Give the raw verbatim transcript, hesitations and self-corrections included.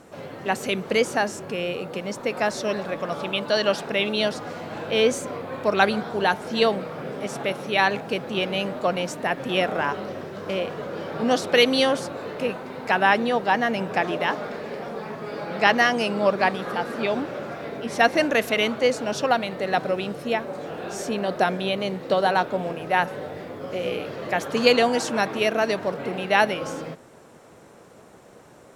Las empresas, que, que en este caso el reconocimiento de los premios es por la vinculación especial que tienen con esta tierra. Eh, unos premios que cada año ganan en calidad, ganan en organización y se hacen referentes no solamente en la provincia, sino también en toda la comunidad. Eh, Castilla y León es una tierra de oportunidades.